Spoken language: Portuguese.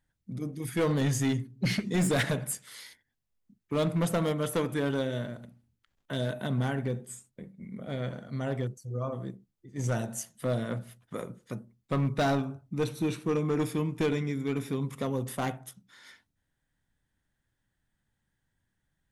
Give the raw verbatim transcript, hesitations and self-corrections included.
do, do filme em si. Exato. Pronto, mas também bastou ter a, a, a Margaret, a Margaret Robbie, exato, para, para, para, para metade das pessoas que foram ver o filme terem ido ver o filme, porque ela de facto